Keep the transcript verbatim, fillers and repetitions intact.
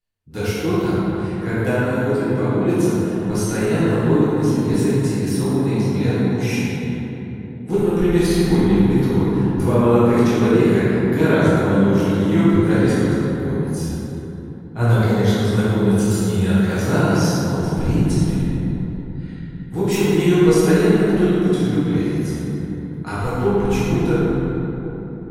Да что там, когда она ходит по улицам, постоянно ловит на себе заинтересованные взгляды мужчин. Вот, например, сегодня в метро два молодых человека, гораздо моложе ее, пытались познакомиться. Она, конечно, знакомиться с ними отказалась, но в принципе... В общем, в нее постоянно кто-нибудь влюбляется. А потом почему-то